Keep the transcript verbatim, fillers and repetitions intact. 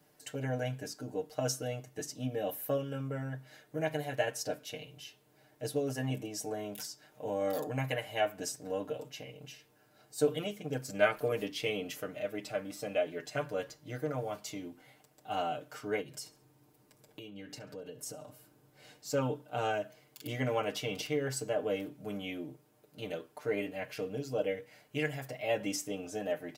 Twitter link, this Google Plus link, this email phone number. We're not going to have that stuff change, as well as any of these links, or we're not going to have this logo change. So anything that's not going to change from every time you send out your template, you're going to want to uh, create in your template itself. So uh, you're going to want to change here, so that way when you you know create an actual newsletter, you don't have to add these things in every